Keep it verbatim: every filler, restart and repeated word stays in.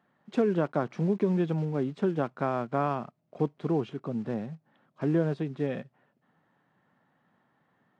이철 작가, 중국 경제 전문가 이철 작가가 곧 들어오실 건데 관련해서 이제